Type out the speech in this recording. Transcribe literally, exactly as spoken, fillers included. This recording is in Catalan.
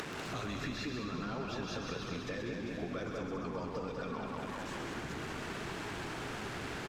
Edifici d'una nau sense presbiteri, cobert amb una volta de canó.